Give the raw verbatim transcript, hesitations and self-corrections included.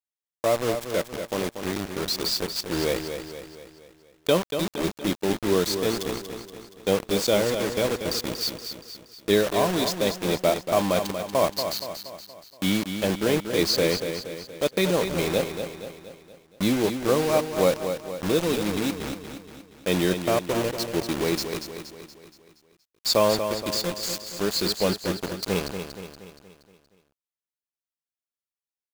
Proverbs chapter twenty-three, verses six through eight. Don't eat with people who are stingy. Don't desire their delicacies. They are always thinking about how much it costs. Eat and drink, they say, but they don't mean it. You will throw up what little you eat, and your compliments will be wasted. Psalm fifty-six, verses one through thirteen.